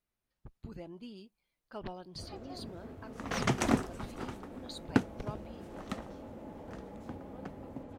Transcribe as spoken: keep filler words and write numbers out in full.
Podem dir que el valencianisme ha aconseguit per fi un espai propi.